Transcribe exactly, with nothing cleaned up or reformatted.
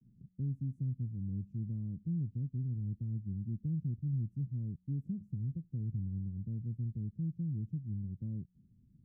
A C 三個服務處話，經歷咗幾個禮拜炎熱乾燥天氣之後，預測省北部同埋南部部分地區將會出現雷暴。